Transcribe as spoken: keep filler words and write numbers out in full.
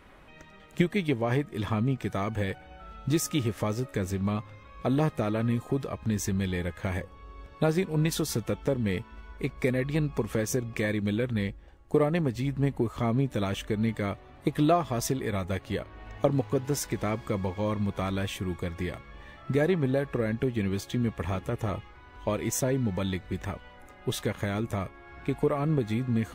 क्योंकि ये वाहिद इल्हामी किताब है जिसकी हिफाजत का जिम्मा अल्लाह ताला ने खुद अपने जिम्मे ले रखा है। नाज़रीन, उन्नीस सौ सतहत्तर में एक कैनेडियन प्रोफेसर गैरी मिलर ने कुरान मजीद में कोई खामी तलाश करने का एक ला हासिल इरादा किया और मुकद्दस किताब का बगौर मुताला शुरू कर दिया। गैरी मिलर टोरंटो यूनिवर्सिटी में पढ़ाता था और ईसाई मुबल्लिग भी था। उसका ख्याल था कि कुरान मजीद में